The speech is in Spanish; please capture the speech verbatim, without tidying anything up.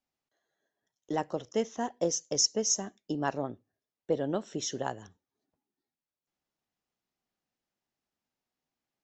La corteza es espesa y marrón, pero no fisurada.